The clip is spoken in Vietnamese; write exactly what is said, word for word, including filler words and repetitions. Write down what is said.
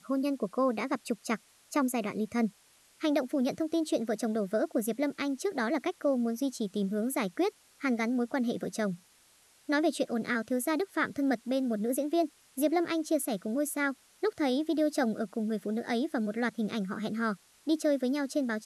hôn nhân của cô đã gặp trục trặc trong giai đoạn ly thân. Hành động phủ nhận thông tin chuyện vợ chồng đổ vỡ của Diệp Lâm Anh trước đó là cách cô muốn duy trì tìm hướng giải quyết, hàn gắn mối quan hệ vợ chồng. Nói về chuyện ồn ào thiếu gia Đức Phạm thân mật bên một nữ diễn viên, Diệp Lâm Anh chia sẻ cùng ngôi sao, lúc thấy video chồng ở cùng người phụ nữ ấy và một loạt hình ảnh họ hẹn hò, đi chơi với nhau trên báo